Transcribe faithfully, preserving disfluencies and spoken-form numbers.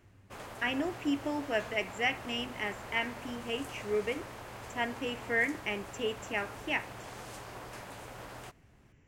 I know people who have the exact name as M P H Rubin, Tan Paey Fern, and Tay Teow Kiat.